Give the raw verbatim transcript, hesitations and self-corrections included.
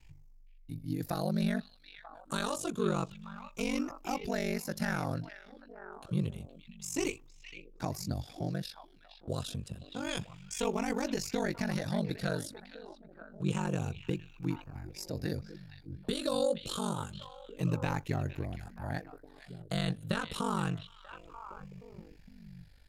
You follow me here? I also grew up in a place, a town, community, city called Snohomish, Washington. Oh yeah. So when I read this story, it kind of hit home because we had a big, we still do, big old pond in the backyard growing up, all right? And that pond